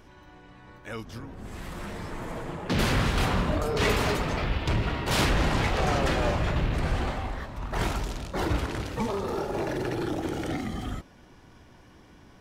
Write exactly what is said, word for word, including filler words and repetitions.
Eldru.